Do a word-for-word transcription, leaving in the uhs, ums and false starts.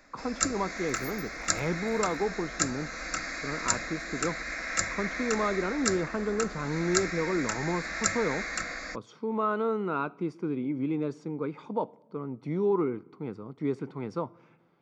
컨트리 음악계에서는 이제 대부라고 볼 수 있는 그런 아티스트죠. 컨트리 음악이라는 이 한정된 장르의 벽을 넘어서서요, 수많은 아티스트들이 윌리 넬슨과의 협업 또는 듀오를 통해서, 듀엣을 통해서